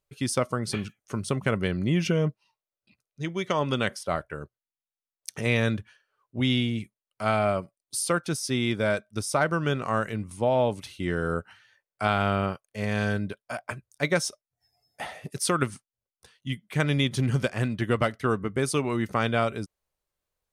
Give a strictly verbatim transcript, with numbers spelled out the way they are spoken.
he's suffering some from some kind of amnesia. We call him the Next Doctor. And we uh, start to see that the Cybermen are involved here. Uh, and I, I guess it's sort of, you kind of need to know the end to go back through it. But basically what we find out is